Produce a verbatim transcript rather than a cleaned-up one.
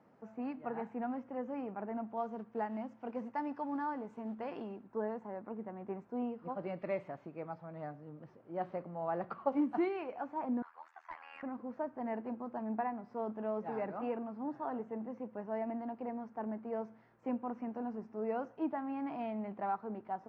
Sí, ¿Ya? porque si no me estreso y aparte no puedo hacer planes, porque así también como un adolescente, y tú debes saber porque también tienes tu hijo. Mi hijo tiene trece, así que más o menos ya, ya sé cómo va la cosa. Sí, o sea, nos gusta salir, nos gusta tener tiempo también para nosotros, claro. divertirnos. Somos adolescentes y pues obviamente no queremos estar metidos cien por ciento en los estudios y también en el trabajo, en mi caso,